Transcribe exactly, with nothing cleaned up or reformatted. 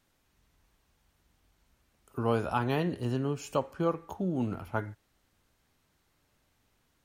Roedd angen iddyn nhw stopio'r cŵn rhag